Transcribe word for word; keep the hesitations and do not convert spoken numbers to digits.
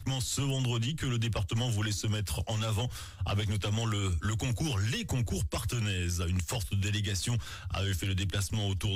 ce vendredi que le département voulait se mettre en avant avec notamment le, le concours, les concours Partenaise. Une forte délégation avait fait le déplacement autour